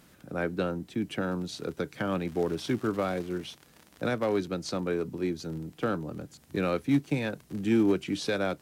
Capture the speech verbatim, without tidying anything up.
and I've done two terms at the county board of supervisors, and I've always been somebody that believes in term limits. You know, if you can't do what you set out